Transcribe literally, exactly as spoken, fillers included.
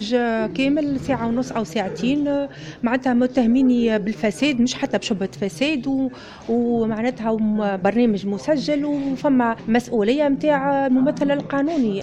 كامل ساعة ونص أو ساعتين معناتها متهميني بالفساد، مش حتى بشبهة فساد، ومعناتها برنامج مسجل وفما مسؤولية متاع الممثل القانوني.